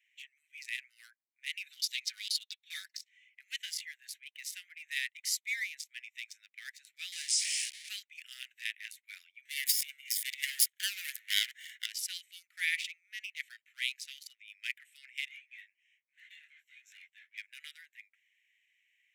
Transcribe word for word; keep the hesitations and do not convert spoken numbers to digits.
movies, and more. Many of those things are also at the parks. And with us here this week is somebody that experienced many things in the parks as well as well beyond that as well. You may have seen these videos all over the web, uh, cell phone crashing, many different pranks, also the microphone hitting, and many other things out there. We have none other than